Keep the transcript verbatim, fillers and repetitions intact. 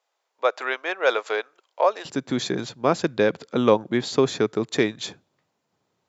But to remain relevant, all institutions must adapt along with societal change.